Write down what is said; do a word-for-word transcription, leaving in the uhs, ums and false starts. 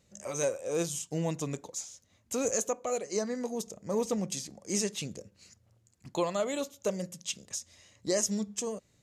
O sea, es un montón de cosas. Entonces está padre y a mí me gusta, me gusta muchísimo. Y se chingan. Coronavirus, tú también te chingas. Ya es mucho